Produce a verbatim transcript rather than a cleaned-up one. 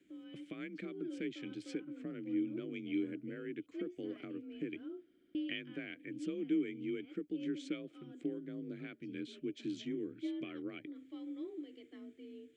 A fine compensation to sit in front of you knowing you had married a cripple out of pity, and that, in so doing, you had crippled yourself and foregone the happiness which is yours by right.